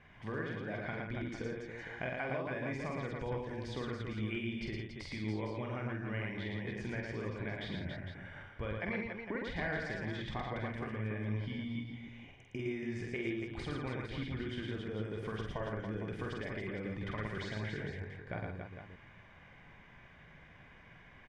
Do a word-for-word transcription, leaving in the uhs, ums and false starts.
version of that kind of beat. So I, I love that. And these songs are both in sort of the eighty to one hundred range, and it's a nice little connection there. But I mean, Rich Harrison, we should talk about him for a minute. I mean, he is a sort of one of the key producers of the, the first part of the, the first decade of the twenty-first century. Got it, got it.